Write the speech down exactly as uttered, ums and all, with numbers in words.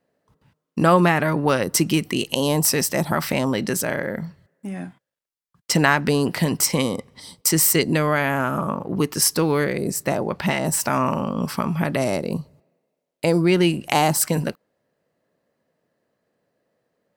no matter what, to get the answers that her family deserve. Yeah. To not being content, to sitting around with the stories that were passed on from her daddy, and really asking the